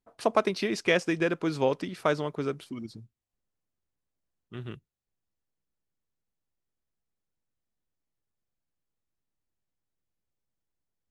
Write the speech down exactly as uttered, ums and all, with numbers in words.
só patenteia, esquece da ideia, depois volta e faz uma coisa absurda, assim. Uhum.